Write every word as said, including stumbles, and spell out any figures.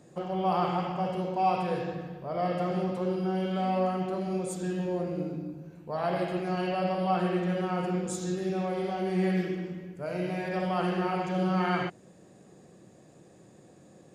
اتقوا الله حق تقاته ولا تموتن إلا وأنتم مسلمون. وعليكم يا عباد الله بجماعة المسلمين وإمامهم، فإن يد الله مع الجماعة.